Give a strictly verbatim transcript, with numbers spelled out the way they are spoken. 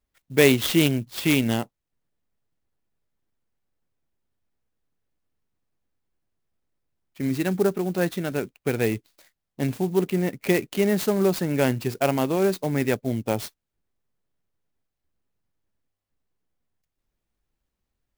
Beijing, China. Si me hicieran pura pregunta de China, te perdéis. En fútbol, ¿quién, qué, ¿quiénes son los enganches? ¿Armadores o mediapuntas?